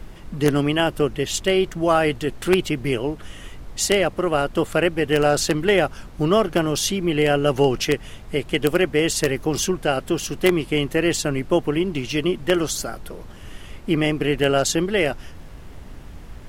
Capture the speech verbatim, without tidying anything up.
denominato The Statewide Treaty Bill, se approvato farebbe dell'Assemblea un organo simile alla Voce e che dovrebbe essere consultato su temi che interessano i popoli indigeni dello Stato. I membri dell'Assemblea